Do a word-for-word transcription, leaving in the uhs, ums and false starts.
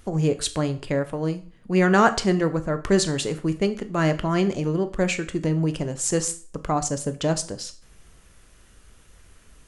he explained carefully. We are not tender with our prisoners if we think that by applying a little pressure to them we can assist the process of justice.